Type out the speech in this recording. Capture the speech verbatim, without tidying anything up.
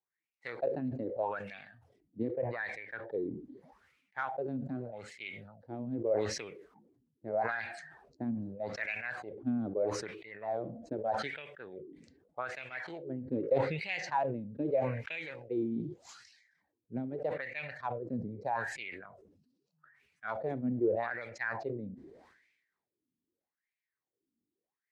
เธอก็ตั้งใจภาวนาเดี๋ยวปัญญาเธอก็เกิดเขาก็ต้องตั้งในศีลของเขาให้บริสุทธิ์แต่ว่าตั้งในจรณะสิบห้าบริสุทธิ์ดีแล้วสมาธิก็เกิดพอสมาธิมันเกิดแต่คือแค่ฌานหนึ่งก็ยังก็ยังดีเราไม่จำเป็นต้องทำไปจนถึงฌานสี่หรอกเอาแค่มันอยู่ในอารมณ์ฌานที่หนึ่ง